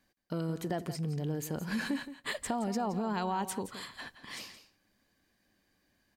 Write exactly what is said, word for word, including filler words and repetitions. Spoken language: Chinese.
呃，这袋不是你们的垃圾，超好笑，我朋友还挖错。